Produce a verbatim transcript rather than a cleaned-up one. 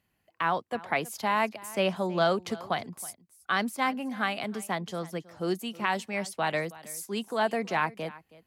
out the price tag, say hello to Quince. I'm snagging high-end essentials like cozy cashmere sweaters, sleek leather jackets,